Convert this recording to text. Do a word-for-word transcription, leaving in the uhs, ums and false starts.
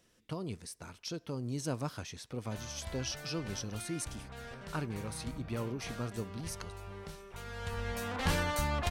To nie wystarczy, to nie zawaha się sprowadzić też żołnierzy rosyjskich. Armie Rosji i Białorusi bardzo blisko